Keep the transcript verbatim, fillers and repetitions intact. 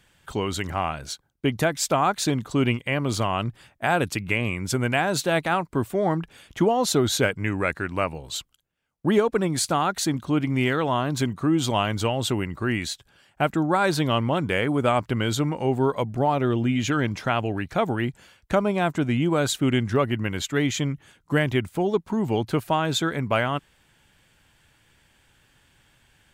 closing highs. Big tech stocks, including Amazon, added to gains, and the Nasdaq outperformed to also set new record levels. Reopening stocks, including the airlines and cruise lines, also increased after rising on Monday with optimism over a broader leisure and travel recovery coming after the U S Food and Drug Administration granted full approval to Pfizer and BioNTech.